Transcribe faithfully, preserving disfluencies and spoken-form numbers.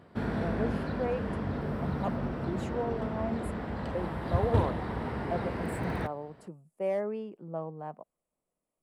illustrate and help visualize a lower of the instant level to very low level.